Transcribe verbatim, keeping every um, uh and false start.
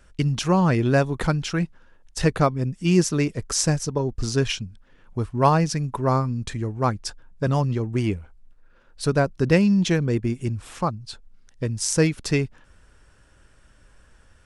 In dry, level country, take up an easily accessible position with rising ground to your right and on your rear, so that the danger may be in front and safety